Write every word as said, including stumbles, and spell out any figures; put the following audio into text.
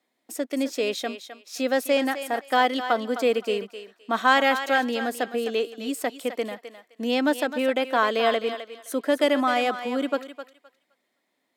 മാസത്തിന് ശേഷം ശിവസേന സർക്കാരിൽ പങ്കുചേരുകയും മഹാരാഷ്ട്ര നിയമസഭയിലെ ഈ സഖ്യത്തിന് നിയമസഭയുടെ കാലയളവിൽ സുഖകരമായ ഭൂരിപക്ഷം